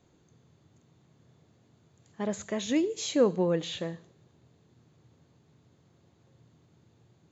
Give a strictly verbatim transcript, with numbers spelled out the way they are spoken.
расскажи еще больше